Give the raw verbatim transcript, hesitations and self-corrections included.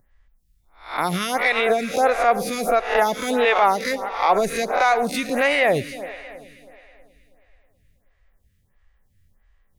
अहाँके निरंतर सबसँ सत्यापन लेबाक आवश्यकता उचित नहीं अछि।